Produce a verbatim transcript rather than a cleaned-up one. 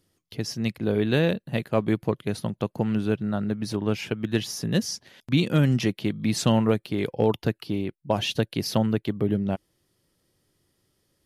Kesinlikle öyle. h k b podcast nokta com üzerinden de bize ulaşabilirsiniz. Bir önceki, bir sonraki, ortaki, baştaki, sondaki bölümler